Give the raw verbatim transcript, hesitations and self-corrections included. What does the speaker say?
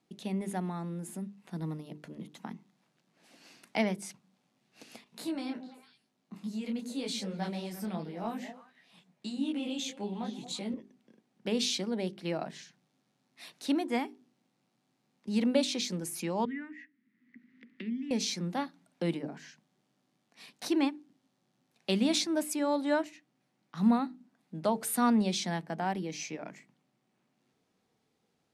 Kendi zamanınızın tanımını yapın lütfen. Evet. Kimi yirmi iki yaşında mezun oluyor, iyi bir iş bulmak için beş yıl bekliyor. Kimi de yirmi beş yaşında C E O oluyor, elli yaşında ölüyor. Kimi elli yaşında C E O oluyor ama doksan yaşına kadar yaşıyor.